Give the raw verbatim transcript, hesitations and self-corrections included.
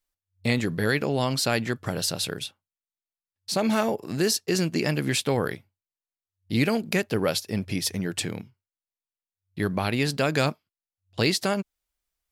and you're buried alongside your predecessors. Somehow, this isn't the end of your story. You don't get to rest in peace in your tomb. Your body is dug up, placed on